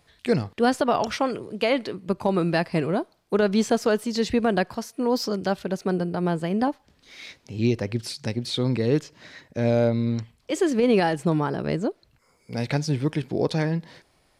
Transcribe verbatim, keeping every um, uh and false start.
Genau. Du hast aber auch schon Geld bekommen im Berghain, oder? Oder wie ist das so als D J? Spielt man da kostenlos dafür, dass man dann da mal sein darf? Nee, da gibt's, da gibt's schon Geld. Ähm, ist es weniger als normalerweise? Na, ich kann es nicht wirklich beurteilen.